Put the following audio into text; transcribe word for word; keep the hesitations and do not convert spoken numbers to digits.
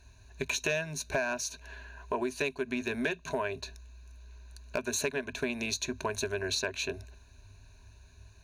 extends past what we think would be the midpoint of the segment between these two points of intersection.